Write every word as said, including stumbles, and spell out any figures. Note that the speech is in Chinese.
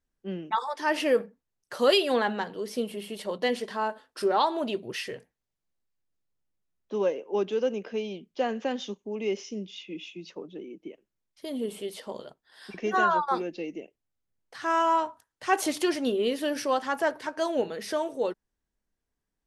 嗯，然后它是可以用来满足兴趣需求，但是它主要目的不是。对，我觉得你可以暂暂时忽略兴趣需求这一点。兴趣需求的，你可以暂时忽略这一点。它它其实就是你的意思是说，它在它跟我们生活